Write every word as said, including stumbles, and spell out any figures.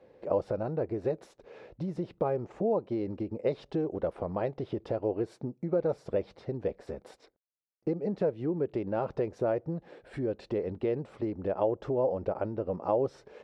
auseinandergesetzt, die sich beim Vorgehen gegen echte oder vermeintliche Terroristen über das Recht hinwegsetzt. Im Interview mit den Nachdenkseiten führt der in Genf lebende Autor unter anderem aus,